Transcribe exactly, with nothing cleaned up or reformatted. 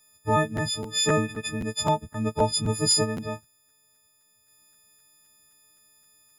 Bright metal showed between the top and the bottom of the cylinder.